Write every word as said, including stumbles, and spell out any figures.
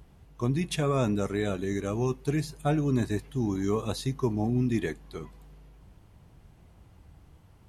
Con dicha banda Reale grabó tres álbumes de estudio así como un directo.